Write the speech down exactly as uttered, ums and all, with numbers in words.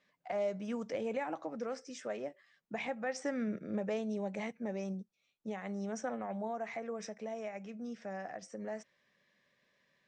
آه بيوت، هي ليها علاقة بدراستي شوية. بحب أرسم مباني، واجهات مباني. يعني مثلا عمارة حلوة شكلها يعجبني فأرسم لها.